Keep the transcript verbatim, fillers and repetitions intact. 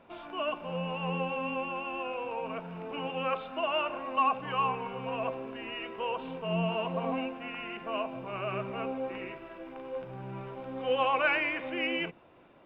Costanti affetti, quale